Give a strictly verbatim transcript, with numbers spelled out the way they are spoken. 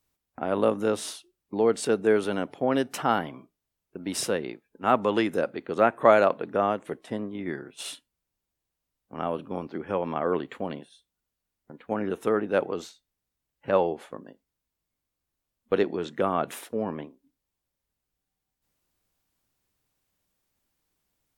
I love this. The Lord said there's an appointed time to be saved. And I believe that because I cried out to God for ten years when I was going through hell in my early twenties. From twenty to thirty, that was hell for me. But it was God forming.